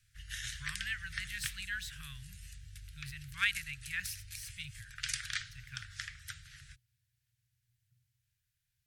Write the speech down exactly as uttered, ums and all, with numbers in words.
prominent religious leader's home who's invited a guest speaker to come.